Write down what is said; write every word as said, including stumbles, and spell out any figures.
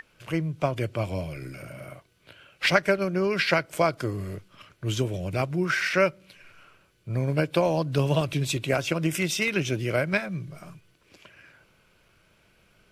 Prime par des paroles. Chacun de nous, chaque fois que nous ouvrons la bouche, nous nous mettons devant une situation difficile, je dirais même.